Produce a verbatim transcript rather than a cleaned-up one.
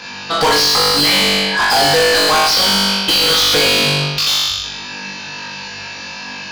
por Scotland, Albert Watson y los Payne.